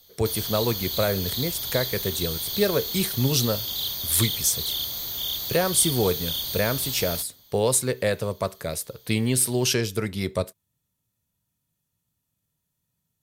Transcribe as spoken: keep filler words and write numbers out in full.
по технологии правильных мечт, как это делать. Первое, их нужно выписать. Прямо сегодня, прямо сейчас, после этого подкаста. Ты не слушаешь другие подкасты.